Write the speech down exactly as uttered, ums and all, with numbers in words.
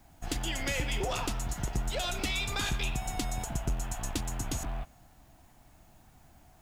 You may be what? Your name might be